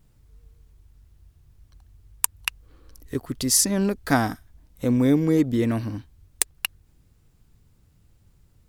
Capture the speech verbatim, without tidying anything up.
Ekutusen no ka mmuemue ebien ho.